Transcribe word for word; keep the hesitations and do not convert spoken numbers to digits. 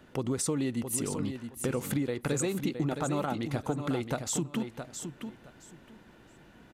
Po due soli edizioni, per offrire ai presenti una panoramica completa su tutta